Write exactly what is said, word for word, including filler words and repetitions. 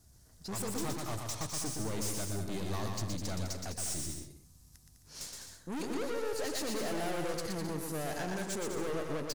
Just a truck of toxic waste that will be allowed to be dumped at sea. We, we don't actually allow that kind of, uh, I'm not sure what, what